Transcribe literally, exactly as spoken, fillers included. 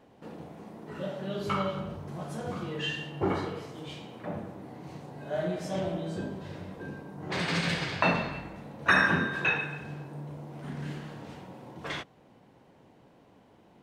Как кажется, двадцатки ешь, на всякий случай. А они в самом низу.